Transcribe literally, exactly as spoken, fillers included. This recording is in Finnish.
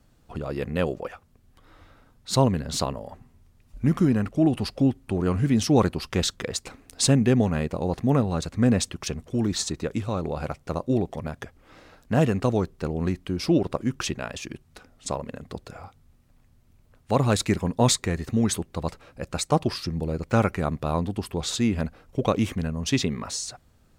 ohjaajien neuvoja. Salminen sanoo, nykyinen kulutuskulttuuri on hyvin suorituskeskeistä. Sen demoneita ovat monenlaiset menestyksen kulissit ja ihailua herättävä ulkonäkö. Näiden tavoitteluun liittyy suurta yksinäisyyttä, Salminen toteaa. Varhaiskirkon askeetit muistuttavat, että statussymboleita tärkeämpää on tutustua siihen, kuka ihminen on sisimmässä.